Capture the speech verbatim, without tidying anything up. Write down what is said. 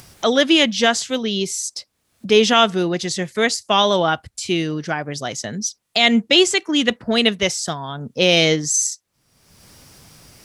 Olivia just released Deja Vu, which is her first follow-up to Driver's License. And basically the point of this song is